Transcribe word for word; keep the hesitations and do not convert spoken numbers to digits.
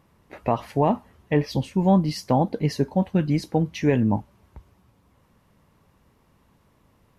Parfois, elles sont souvent distantes et se contredisent ponctuellement.